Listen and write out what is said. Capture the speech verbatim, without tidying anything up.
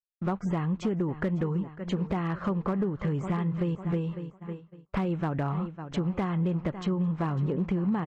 Vóc dáng chưa đủ cân đối, chúng ta không có đủ thời gian vê vê. Thay vào đó, chúng ta nên tập trung vào những thứ mà